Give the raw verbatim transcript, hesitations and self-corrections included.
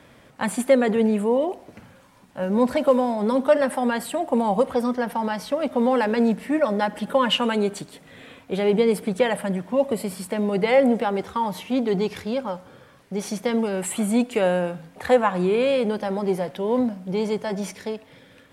un système à deux niveaux, euh, montrer comment on encode l'information, comment on représente l'information et comment on la manipule en appliquant un champ magnétique. Et j'avais bien expliqué à la fin du cours que ce système modèle nous permettra ensuite de décrire des systèmes physiques très variés, notamment des atomes, des états discrets